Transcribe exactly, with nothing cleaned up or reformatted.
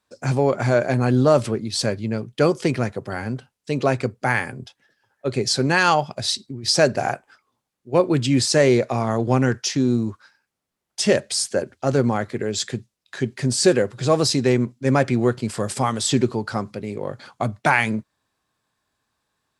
have, and I loved what you said, you know, don't think like a brand, think like a band. Okay, so now we said that. What would you say are one or two tips that other marketers could could consider? Because obviously they they might be working for a pharmaceutical company or a bank.